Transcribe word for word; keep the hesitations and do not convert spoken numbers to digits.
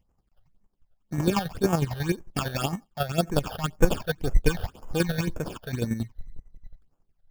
Il est entré en jeu à la en remplaçant Pester Curtis, renommé Castellani.